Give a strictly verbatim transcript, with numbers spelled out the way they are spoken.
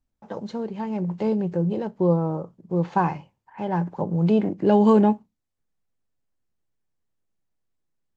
Động chơi thì hai ngày một đêm thì tớ nghĩ là vừa vừa phải, hay là cậu muốn đi lâu hơn không?